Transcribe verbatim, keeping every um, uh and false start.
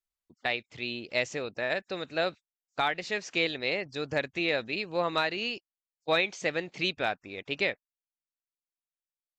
Type three ऐसे होता है। तो मतलब कार्डाशेव स्केल में जो धरती है अभी वो हमारी पॉइंट सेवन थ्री पे आती है, ठीक है।